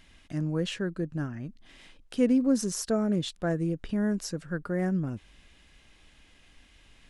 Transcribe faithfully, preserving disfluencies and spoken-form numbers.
and wish her good night, Kitty was astonished by the appearance of her grandmother.